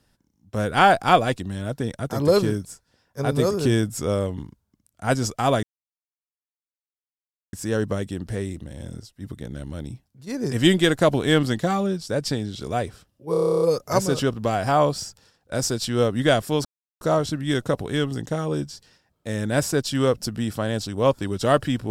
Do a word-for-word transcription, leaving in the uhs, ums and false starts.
but I, I like it, man. I think I think I the kids. And I another, think the kids. Um, I just I like to see everybody getting paid, man. There's people getting that money. Get it. If you can get a couple M's in college, that changes your life. Well, that I'm sets a, you up to buy a house. That sets you up. You got a full scholarship. You get a couple M's in college, and that sets you up to be financially wealthy, which our people.